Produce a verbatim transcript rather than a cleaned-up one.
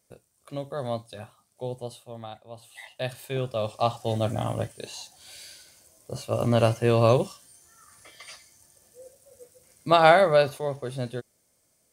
knokker, want ja, gold was voor mij was echt veel te hoog. achthonderd namelijk, dus dat is wel inderdaad heel hoog. Maar bij het vorige potje natuurlijk